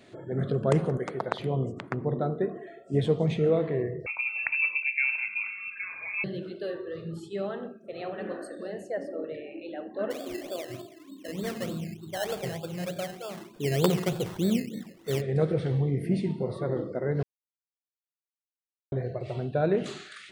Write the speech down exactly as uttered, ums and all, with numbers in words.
de nuestro país con vegetación importante, y eso conlleva que... El decreto de prohibición tenía una consecuencia sobre el autor, y esto termina por implicar lo que en la primera pasó. Y en algunos casos sí, en otros es muy difícil por ser terrenos departamentales.